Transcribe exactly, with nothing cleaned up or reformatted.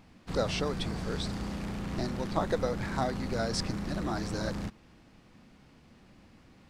I'll show it to you first, and we'll talk about how you guys can minimize that